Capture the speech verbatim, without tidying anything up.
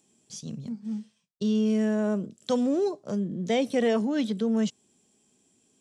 сім'ям. Угу. І тому деякі реагують і думають,